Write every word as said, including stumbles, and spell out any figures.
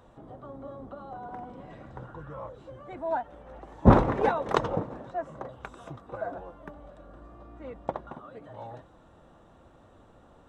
Ty vole. Jo, přesně. Super. Ty. No.